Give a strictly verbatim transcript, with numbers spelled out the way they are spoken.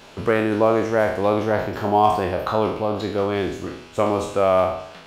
brand new luggage rack. The luggage rack can come off. They have colored plugs that go in. It's, it's almost uh,